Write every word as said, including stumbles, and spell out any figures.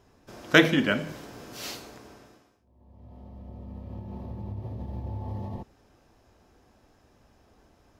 Thank you, Dan.